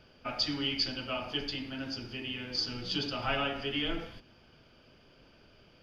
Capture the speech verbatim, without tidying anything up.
about two weeks and about fifteen minutes of video. So it's just a highlight video.